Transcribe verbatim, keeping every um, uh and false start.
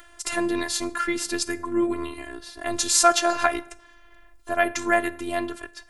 Tenderness increased as they grew in years, and to such a height that I dreaded the end of it.